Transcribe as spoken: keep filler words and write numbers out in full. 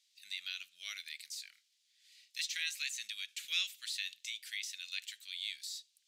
in the amount of water they consume. This translates into a twelve percent decrease in electrical use.